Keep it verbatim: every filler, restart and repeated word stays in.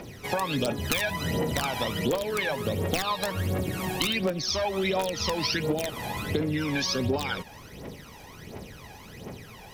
from the dead by the glory of the Father, even so we also should walk in newness of life.